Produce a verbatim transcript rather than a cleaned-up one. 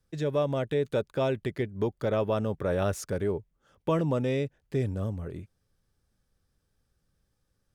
જવા માટે તત્કાલ ticket book કરાવવાનો પ્રયાસ કર્યો પણ મને તે ન મળી.